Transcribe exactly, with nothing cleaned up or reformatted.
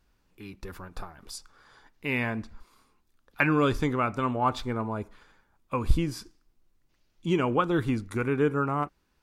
eight different times. And I didn't really think about it. Then I'm watching it. I'm like, oh, he's, you know, whether he's good at it or not,